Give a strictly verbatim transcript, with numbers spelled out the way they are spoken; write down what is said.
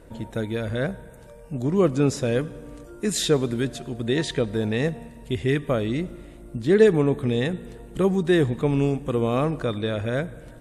ਕੀਤਾ ਗਿਆ ਹੈ। ਗੁਰੂ ਅਰਜਨ ਸਾਹਿਬ ਇਸ ਸ਼ਬਦ ਵਿੱਚ ਉਪਦੇਸ਼ ਕਰਦੇ ਨੇ ਕਿ ਹੇ ਭਾਈ, ਜਿਹੜੇ ਮਨੁੱਖ ਨੇ ਪ੍ਰਭੂ ਦੇ ਹੁਕਮ ਨੂੰ ਪ੍ਰਵਾਨ ਕਰ ਲਿਆ ਹੈ